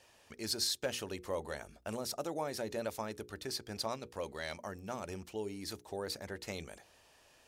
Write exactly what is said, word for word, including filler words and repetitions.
is a specialty program. Unless otherwise identified, the participants on the program are not employees of Corus Entertainment.